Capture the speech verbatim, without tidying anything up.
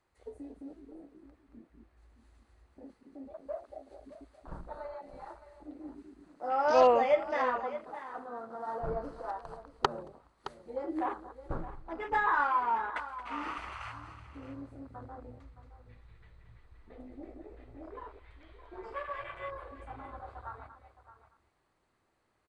Oh, ayun na. Ano, nalalayan siya. Ayun na. Maganda!